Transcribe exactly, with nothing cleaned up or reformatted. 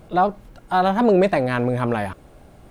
แล้วแล้วถ้ามึงไม่แต่งงานมึงทำอะไรอ่ะ